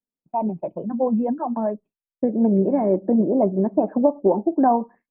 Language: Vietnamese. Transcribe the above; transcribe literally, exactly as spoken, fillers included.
xem mình sẽ thấy nó vô duyên không ơi. Tôi, mình nghĩ là tôi nghĩ là nó sẽ không có cuốn hút đâu.